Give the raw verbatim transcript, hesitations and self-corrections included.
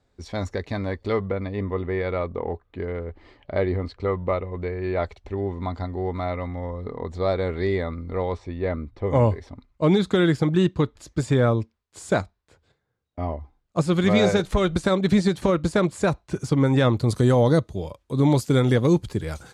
Svenska Kennelklubben är involverad och eh, älghundsklubbar och det är jaktprov man kan gå med dem och, och så är det en ren rasig jämthund. Ja. Liksom. Och nu ska det liksom bli på ett speciellt sätt. Ja. Alltså för det, finns ett förutbestämt, det finns ju ett förutbestämt sätt som en jämthund ska jaga på och då måste den leva upp till det.